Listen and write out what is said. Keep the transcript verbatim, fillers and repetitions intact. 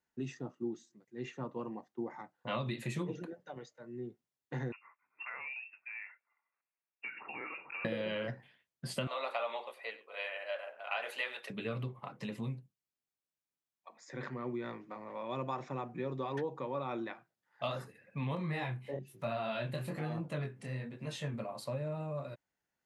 تلاقيش فيها فلوس، ما تلاقيش فيها أدوار مفتوحة، آه، ما تلاقيش اللي بيقفشوك. أنت مستنيه. آه، استنى أقول لك على موقف حلو. آه، عارف لعبة البلياردو على التليفون؟ آه، بس رخمة أوي يعني، ب ولا باعرف ألعب بلياردو على الواقع ولا على اللعب. آه، المهم يعني، ماشي. فأنت الفكرة إن آه. أنت بت بتنشّن بالعصاية